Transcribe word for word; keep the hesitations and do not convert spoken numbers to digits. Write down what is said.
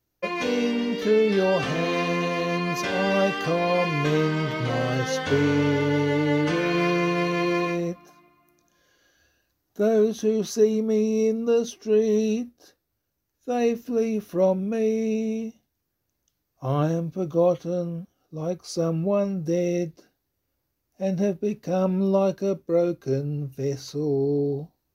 Into your hands I commend my spirit. Those who see me in the street, they flee from me. I am forgotten like someone dead, and have become like a broken vessel.